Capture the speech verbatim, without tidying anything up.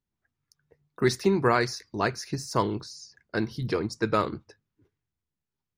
Christine Brice likes his songs and he joins the band.